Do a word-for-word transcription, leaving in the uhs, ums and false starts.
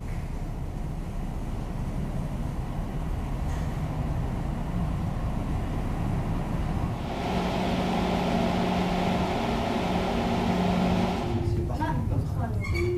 C'est parti comme ça.